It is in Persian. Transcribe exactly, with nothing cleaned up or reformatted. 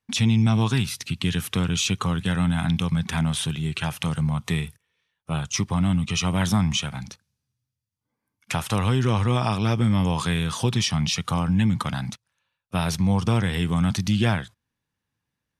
چنین مواقعی است که گرفتار شکارگران اندام تناسلی کفتار ماده و چوپانان و کشاورزان می شوند. کفتارهای راهرو اغلب مواقع خودشان شکار نمی کنند و از مردار حیوانات دیگر